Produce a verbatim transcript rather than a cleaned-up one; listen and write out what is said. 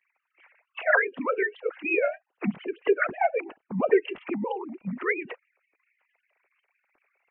Karen's mother, Sophia, insisted on having Mother Kissy Moan engraved.